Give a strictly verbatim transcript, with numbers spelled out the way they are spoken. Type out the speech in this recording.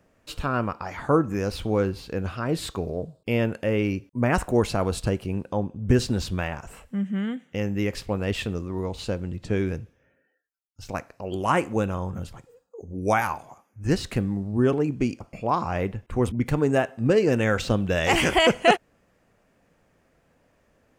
time I heard this was in high school in a math course I was taking on business math mm-hmm. and the explanation of the Rule seventy-two. And it's like a light went on. I was like, wow, this can really be applied towards becoming that millionaire someday.